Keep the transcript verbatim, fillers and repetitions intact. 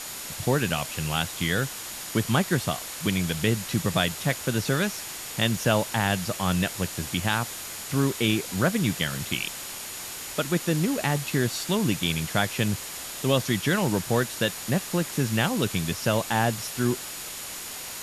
ported option last year, with Microsoft winning the bid to provide tech for the service and sell ads on Netflix's behalf through a revenue guarantee. But with the new ad tier slowly gaining traction, the Wall Street Journal reports that Netflix is now looking to sell ads through